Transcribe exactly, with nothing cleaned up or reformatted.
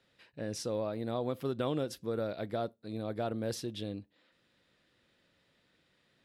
And so, uh, you know, I went for the donuts, but uh, I got, you know, I got a message, and